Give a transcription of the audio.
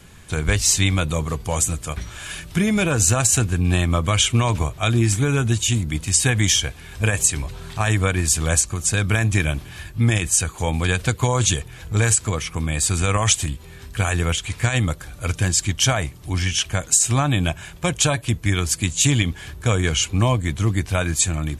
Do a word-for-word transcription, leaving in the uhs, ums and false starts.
To je već svima dobro poznato. Primjera za sad nema baš mnogo, ali izgleda da će ih biti sve više. Recimo, ajvar iz Leskovca je brendiran, med sa Homolja takođe, leskovačko meso za roštilj, kraljevački kajmak, rtanjski čaj, užička slanina, pa čak i pirotski ćilim, kao i još mnogi drugi tradicionalni